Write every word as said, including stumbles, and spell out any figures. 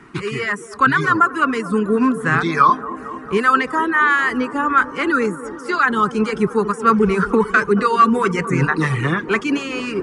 Yes, kwa namna ambavyo wamezungumza. Ndio. Inaonekana ni kama anyways sio anawakingia kifua kwa sababu ni ndio wamoja tena. Uh-huh. Lakini